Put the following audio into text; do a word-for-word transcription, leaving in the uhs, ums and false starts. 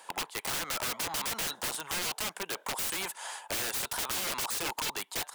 Donc il y a quand même un bon moment dans, dans une volonté un peu de poursuivre euh, ce travail amorcé au cours des quatre